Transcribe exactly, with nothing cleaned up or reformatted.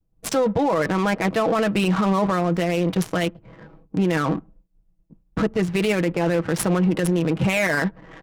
still bored. I'm like, I don't want to be hungover all day and just like, you know, put this video together for someone who doesn't even care.